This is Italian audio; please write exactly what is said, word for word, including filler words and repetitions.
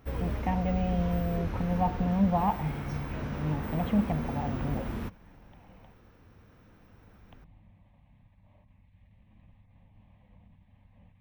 Cambiami come va, come non va, eh, no, se no ci mettiamo a parlare di due.